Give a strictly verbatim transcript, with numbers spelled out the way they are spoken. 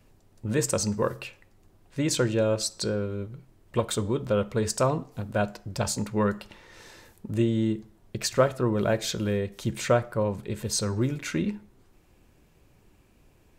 This doesn't work. These are just uh, blocks of wood that are placed down, and that doesn't work. The extractor will actually keep track of if it's a real tree